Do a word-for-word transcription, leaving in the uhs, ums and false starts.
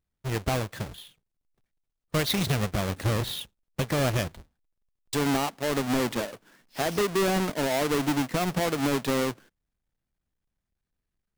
You're bellicose. Of course, he's never bellicose, but go ahead. They're not part of NATO. Had they been, or are they to become part of NATO,